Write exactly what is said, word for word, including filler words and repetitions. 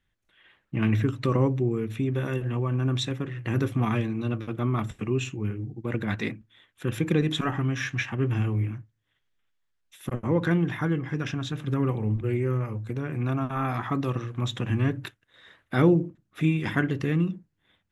يعني في اغتراب، وفي بقى اللي هو ان انا مسافر لهدف معين، ان انا بجمع فلوس و- وبرجع تاني. فالفكرة دي بصراحة مش مش حاببها أوي يعني. فهو كان الحل الوحيد عشان أسافر دولة أوروبية أو كده إن أنا أحضر ماستر هناك، أو في حل تاني